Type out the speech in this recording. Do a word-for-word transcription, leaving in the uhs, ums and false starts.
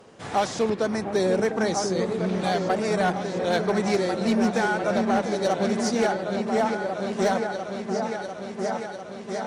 assolutamente represse in maniera eh, come dire limitata da parte della polizia che ha, che ha, che ha, che ha